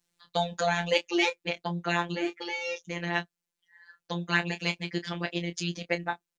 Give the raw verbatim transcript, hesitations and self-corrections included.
ตรงกลางเล็กๆเนี่ยตรงกลางเล็กๆเนี่ยนะครับตรงกลางเล็กๆเนี่ยคือคำว่า energy ที่เป็นแบบ